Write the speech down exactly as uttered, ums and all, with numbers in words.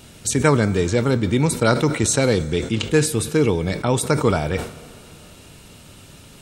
L'università olandese avrebbe dimostrato che sarebbe il testosterone a ostacolare